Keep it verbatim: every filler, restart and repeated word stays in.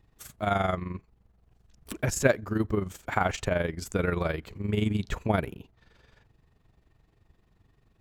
um, a set group of hashtags that are like maybe twenty.